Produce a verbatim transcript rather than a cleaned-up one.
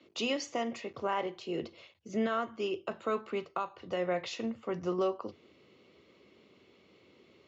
Geocentric latitude is not the appropriate up direction for the local